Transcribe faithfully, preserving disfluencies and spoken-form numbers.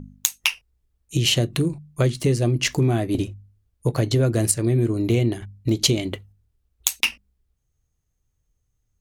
ishatu wagitezamu kikumi abiri okagibaganisamu emirundi ena n'icyenda.